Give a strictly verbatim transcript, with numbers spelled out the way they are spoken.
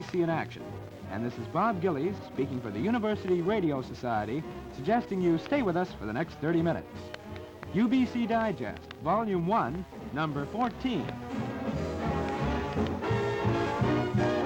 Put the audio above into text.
in action. And this is Bob Gillies, speaking for the University Radio Society, suggesting you stay with us for the next thirty minutes. U B C Digest, Volume one, Number fourteen.